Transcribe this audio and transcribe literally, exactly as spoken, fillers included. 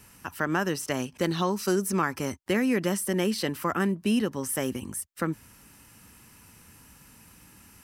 For Mother's Day, then Whole Foods Market. They're your destination for unbeatable savings. From